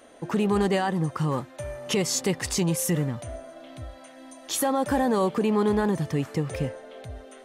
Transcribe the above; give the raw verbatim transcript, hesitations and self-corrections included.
贈り物であるのかは決して口にするな。貴様からの贈り物なのだと言っておけ。